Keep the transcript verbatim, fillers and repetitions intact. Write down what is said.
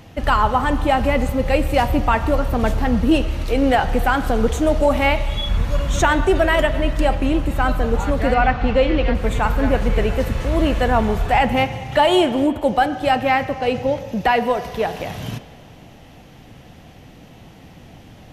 का आह्वान किया गया, जिसमें कई सियासी पार्टियों का समर्थन भी इन किसान संगठनों को है। शांति बनाए रखने की अपील किसान संगठनों के द्वारा की गई, लेकिन प्रशासन भी अपनी तरीके से पूरी तरह मुस्तैद है। कई रूट को बंद किया गया है तो कई को डाइवर्ट किया गया है।